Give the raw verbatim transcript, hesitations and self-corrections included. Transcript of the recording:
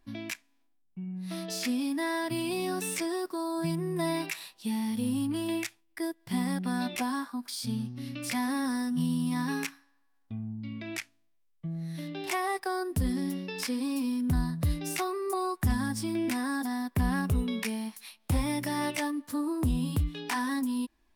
시나리오 쓰고 있네. 예림이 급해봐봐. 혹시 장이야? 백 원 들지마. 손모가지 날아가 붕괴. 배가 단풍이 아니